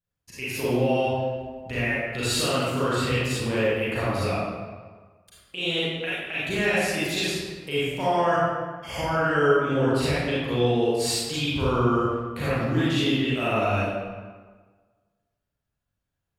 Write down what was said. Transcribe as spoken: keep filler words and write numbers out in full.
It's the wall that the sun first hits when it comes up. And I, I guess it's just a far harder, more technical, steeper, kind of rigid uh,